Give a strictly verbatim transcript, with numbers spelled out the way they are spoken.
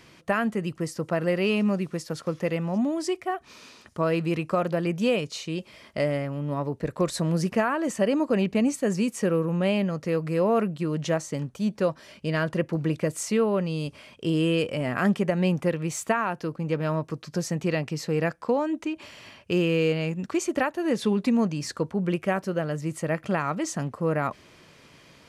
Tante di questo parleremo, di questo ascolteremo musica. Poi vi ricordo alle dieci eh, un nuovo percorso musicale. Saremo con il pianista svizzero rumeno Teo Gheorghiu, già sentito in altre pubblicazioni e eh, anche da me intervistato, quindi abbiamo potuto sentire anche i suoi racconti. E qui si tratta del suo ultimo disco pubblicato dalla Svizzera Claves, ancora